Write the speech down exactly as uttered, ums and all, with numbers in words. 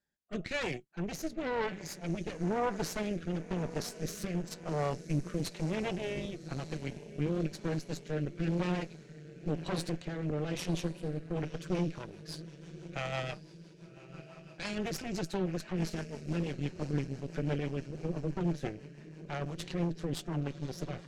Okay, and this is where and we get more of the same kind of thing, this, this sense of increased community, and I think we, we all experienced this during the pandemic. More positive, caring relationships were reported between colleagues. Uh, and this leads us to this concept that many of you probably will be familiar with, of Ubuntu, uh, which came through strongly from the South African